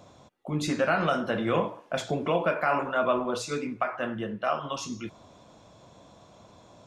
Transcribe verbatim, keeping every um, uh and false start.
Considerant l'anterior, es conclou que cal una avaluació d'impacte ambiental no simplificada.